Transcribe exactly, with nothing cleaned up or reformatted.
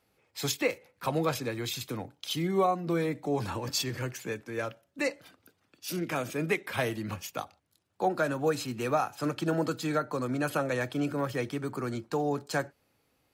そして、鴨頭義人の キューアンドエー コーナーを中学生とやって、新幹線で帰りました。今回のボイシーでは、その木之本中学校の皆さんが焼肉マフィア池袋に到着。